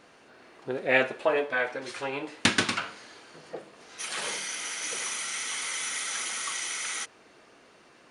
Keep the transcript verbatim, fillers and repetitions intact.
I'm going to add the plant back that we cleaned.